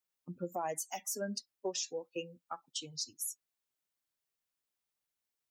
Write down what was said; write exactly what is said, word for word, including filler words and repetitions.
and provides excellent bushwalking opportunities.